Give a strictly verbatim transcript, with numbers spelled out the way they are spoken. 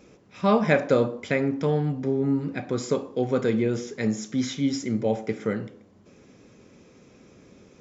How have the plankton bloom episodes over the years and species evolved different?